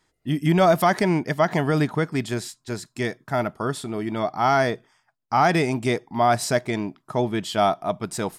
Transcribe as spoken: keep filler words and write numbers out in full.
You you know, if I can if I can really quickly just just get kind of personal, you know, I I didn't get my second COVID shot up until